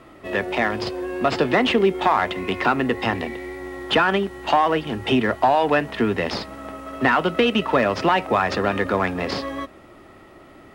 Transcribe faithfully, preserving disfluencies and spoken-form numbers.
Their parents must eventually part and become independent. Johnny, Paulie, and Peter all went through this. Now the baby quails likewise are undergoing this.